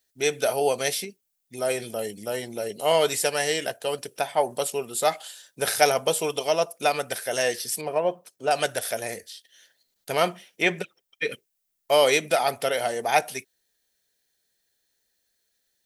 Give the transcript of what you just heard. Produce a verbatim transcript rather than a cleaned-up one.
بيبدأ هو ماشي لاين لاين لاين لاين. اه دي سما هي الاكونت بتاعها والباسورد صح، دخلها. باسورد غلط، لا ما تدخلهاش. اسم غلط، لا ما تدخلهاش. تمام. يبدأ اه يبدأ عن طريقها يبعت لك